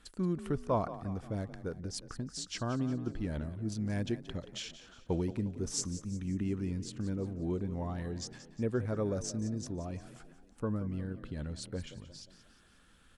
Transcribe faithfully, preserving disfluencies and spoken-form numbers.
food for thought in the fact that this Prince Charming of the piano, whose magic touch awakened the sleeping beauty of the instrument of wood and wires, never had a lesson in his life from a mere piano specialist.